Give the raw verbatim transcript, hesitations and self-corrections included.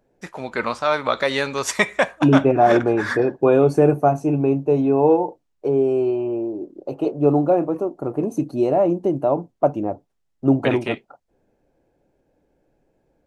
Es como que no sabe, va cayéndose. Literalmente, puedo ser fácilmente yo. Eh, es que yo nunca me he puesto, creo que ni siquiera he intentado patinar. Nunca, Pero es nunca. que